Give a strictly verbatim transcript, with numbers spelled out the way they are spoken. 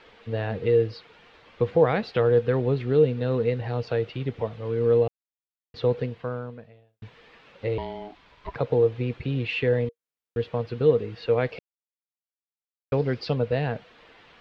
that is, before I started, there was really no in-house I T department. We were a consulting firm and a couple of V Ps sharing responsibilities. So I shouldered some of that,